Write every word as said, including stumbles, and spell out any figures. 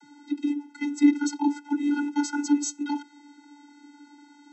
Gegebenenfalls können Sie etwas aufpolieren, was ansonsten doch